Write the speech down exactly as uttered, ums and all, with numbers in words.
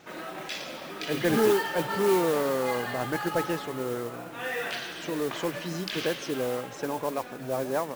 Elle peut, elle peut euh, bah, mettre le paquet sur le, sur le, sur le physique peut-être si elle, si elle a encore de la, de la réserve.